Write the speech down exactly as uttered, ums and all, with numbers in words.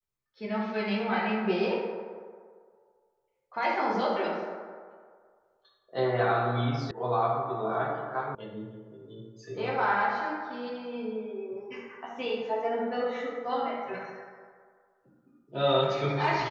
Que não foi nem um A nem B. Quais são os outros? É, Aloysio, Olavo Bilac, Carlos Benite, sei lá. Eu acho que, assim, fazendo pelo chutômetro, Ah, acho